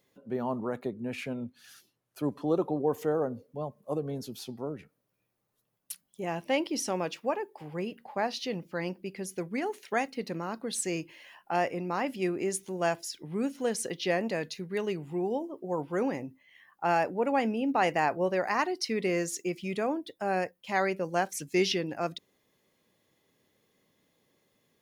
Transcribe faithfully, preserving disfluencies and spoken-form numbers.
beyond recognition through political warfare and, well, other means of subversion. Yeah, thank you so much. What a great question, Frank, because the real threat to democracy, uh, in my view, is the left's ruthless agenda to really rule or ruin. Uh, what do I mean by that? Well, their attitude is if you don't uh, carry the left's vision of